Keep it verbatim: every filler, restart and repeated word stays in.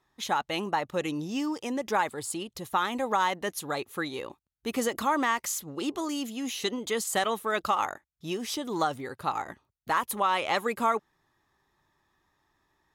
shopping by putting you in the driver's seat to find a ride that's right for you. Because at CarMax, we believe you shouldn't just settle for a car. You should love your car. That's why every car...